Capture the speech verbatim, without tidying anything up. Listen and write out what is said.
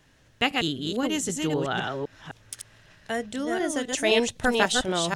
Becky, what is a doula? A doula is a trained professional